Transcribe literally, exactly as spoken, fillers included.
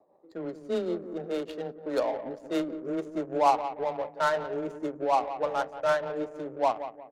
to receive in ancient Creole. We say recevoir one more time, recevoir one last time, recevoir.